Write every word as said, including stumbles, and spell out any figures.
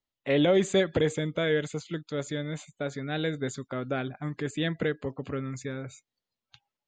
El Oise presenta diversas fluctuaciones estacionales de su caudal, aunque siempre poco pronunciadas.